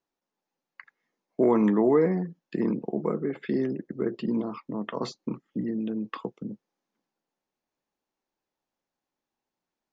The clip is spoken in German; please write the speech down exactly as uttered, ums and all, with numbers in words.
Hohenlohe den Oberbefehl über die nach Nordosten fliehenden Truppen.